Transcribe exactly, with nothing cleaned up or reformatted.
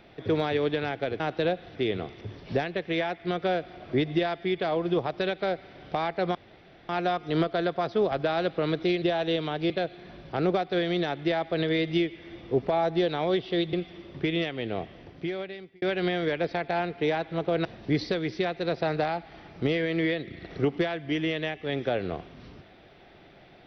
එතුමා යෝජනා කර අතර තියෙනවා. දැනට ක්‍රියාත්මක විද්‍යාපීඨ අවුරුදු හතරක පාඨමාලාවක් නිම කළ පසු අදාළ ප්‍රමිති විද්‍යාලයේ මගින් අනුගත වෙමින් අධ්‍යාපන වේදී උපාධිය නව විශ්වවිද්‍යාලයෙන් පිරිනැමෙනවා. පියවරෙන් පියවර මේ වැඩසටහන් ක්‍රියාත්මක වන විශ්ව විසිහතර සඳහා මේ වෙනුවෙන් රුපියල් බිලියනයක් වෙන් කරනවා.